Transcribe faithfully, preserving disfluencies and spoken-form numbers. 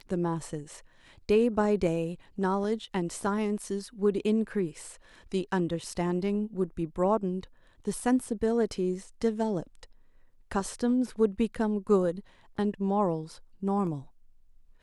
the masses. Day by day, knowledge and sciences would increase, the understanding would be broadened, the sensibilities developed. Customs would become good and morals normal.